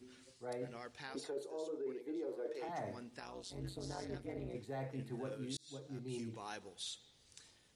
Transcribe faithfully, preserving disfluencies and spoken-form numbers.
right? And our because all of the videos are tagged, one thousand, and so now you're getting exactly to what you what you need. Bibles.